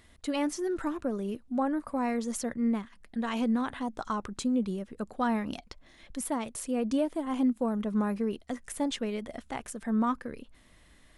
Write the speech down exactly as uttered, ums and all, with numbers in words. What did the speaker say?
To answer them properly, one requires a certain knack, and I had not had the opportunity of acquiring it. Besides, the idea that I had formed of Marguerite accentuated the effects of her mockery.